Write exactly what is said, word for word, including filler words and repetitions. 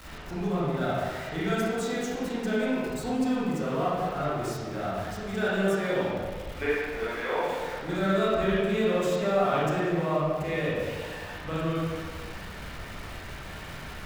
궁금합니다. 일간 스포츠의 축구팀장인 송재훈 기자와 알아보겠습니다. 송 기자 안녕하세요. 네, 안녕하세요. 우리나라가 벨기에, 러시아, 알제리와 함께